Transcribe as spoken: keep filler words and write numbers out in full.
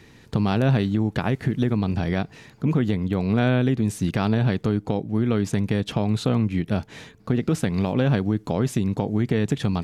同埋咧係要解決呢個問題嘅。咁佢形容咧呢段時間咧係對國會女性嘅創傷月啊。佢亦都承諾咧係會改善國會嘅職場文